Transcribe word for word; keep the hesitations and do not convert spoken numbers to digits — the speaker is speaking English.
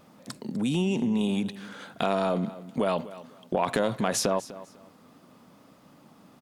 We need, um, well, Waka, myself,